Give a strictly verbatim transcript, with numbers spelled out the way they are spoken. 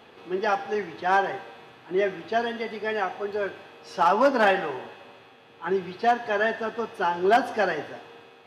म्हणजे आपले विचार आहेत. आणि या विचारांच्या ठिकाणी आपण जर सावध राहिलो आणि विचार करायचा तो चांगलाच करायचा,